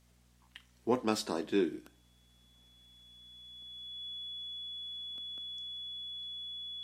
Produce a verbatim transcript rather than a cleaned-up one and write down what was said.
What must I do?